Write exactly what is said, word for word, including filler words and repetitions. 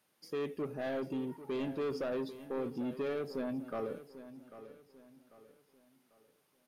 said to have the painter's eyes for details and color.